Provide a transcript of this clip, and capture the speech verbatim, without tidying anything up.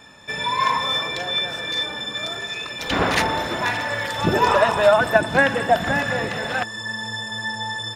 دبابة دبابة يا شباب.